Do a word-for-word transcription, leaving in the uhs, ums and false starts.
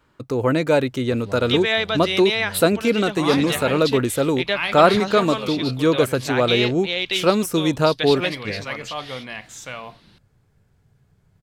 ಮತ್ತು ಹೊಣೆಗಾರಿಕೆಯನ್ನು ತರಲು ಮತ್ತು ಸಂಕೀರ್ಣತೆಯನ್ನು ಸರಳಗೊಳಿಸಲು ಕಾರ್ಮಿಕ ಮತ್ತು ಉದ್ಯೋಗ ಸಚಿವಾಲಯವು ಶ್ರಮ್ ಸುವಿಧಾ ಪೋರ್ಟಲ್